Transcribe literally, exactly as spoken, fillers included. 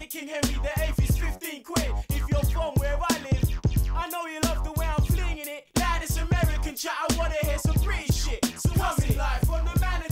King Henry the eighth is fifteen quid. If you're from where I live, I know you love the way I'm flinging it. Like this American chat, I wanna hear some British shit. So what's it like from the man